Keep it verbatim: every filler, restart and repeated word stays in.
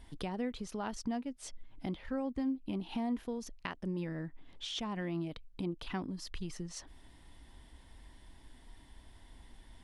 He gathered his last nuggets and hurled them in handfuls at the mirror, shattering it in countless pieces.